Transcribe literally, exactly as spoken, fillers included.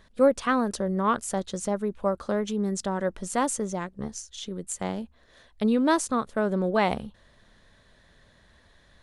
"Your talents are not such as every poor clergyman's daughter possesses, Agnes," she would say, "and you must not throw them away."